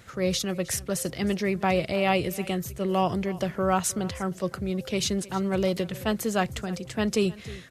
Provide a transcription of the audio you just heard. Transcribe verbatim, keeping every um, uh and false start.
Creation of explicit imagery by A I is against the law under the Harassment, Harmful Communications and Related Offences Act twenty twenty.